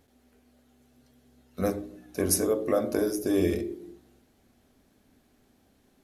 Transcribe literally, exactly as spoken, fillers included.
La tercera planta es de...